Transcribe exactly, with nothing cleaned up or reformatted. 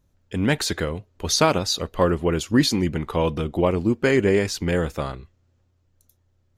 In Mexico, Posadas are part of what has recently been called the Guadalupe Reyes Marathon.